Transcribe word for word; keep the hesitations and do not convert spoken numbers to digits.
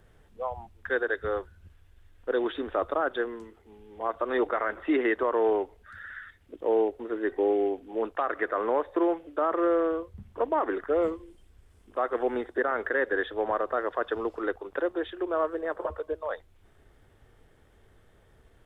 Eu am încredere că reușim să atragem. Asta nu e o garanție, e doar o, o cum să zic, o, un target al nostru, dar probabil că dacă vom inspira încredere și vom arăta că facem lucrurile cum trebuie și lumea va veni aproape de noi.